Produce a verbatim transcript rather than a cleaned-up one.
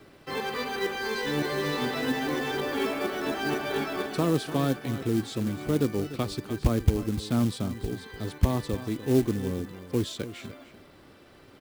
Taurus five includes some incredible classical pipe organ sound samples as part of the Organ World voice section.